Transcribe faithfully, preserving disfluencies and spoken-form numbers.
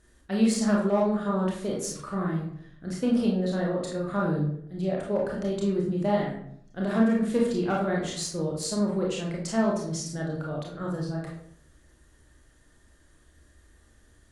I used to have long, hard fits of crying, and thinking that I ought to go home, and yet what could they do with me there? And a hundred and fifty other anxious thoughts, some of which I could tell to Missus Medlicott, and others I could